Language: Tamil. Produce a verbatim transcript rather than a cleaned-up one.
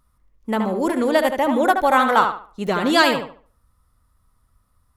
நம்ம ஊரு நூலகத்தை மூட போறாங்களா? இது அநியாயம்.